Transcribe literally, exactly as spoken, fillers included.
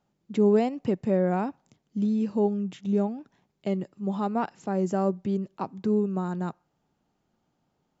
Joan Pereira Lee Hoon Leong and Muhamad Faisal Bin Abdul Manap